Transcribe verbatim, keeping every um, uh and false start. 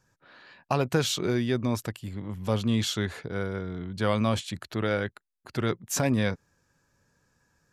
Ale też jedną z takich ważniejszych działalności, które, które cenię